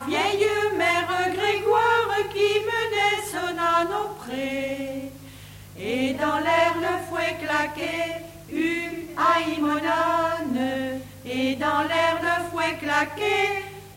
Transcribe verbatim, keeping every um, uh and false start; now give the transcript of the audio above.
Vieille mère Grégoire qui menait son âne au pré, et dans l'air le fouet claquait, hu, aïe mon âne, et dans l'air le fouet claquait,